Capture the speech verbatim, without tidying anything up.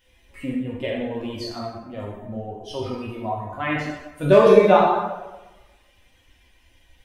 you, you'll get more leads and you know more social media marketing clients. For those of you that